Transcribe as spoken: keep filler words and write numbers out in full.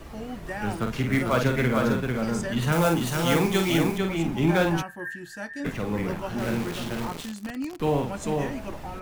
그래서 깊이 빠져들어가는 이상한 이용적인 이용적인 인간 경험을 한다는 것이다. 또 또